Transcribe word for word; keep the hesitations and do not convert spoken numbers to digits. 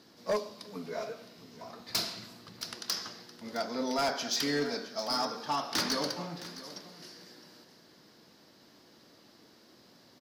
Oh, we've got it locked. We've got little latches here that allow the top to be opened.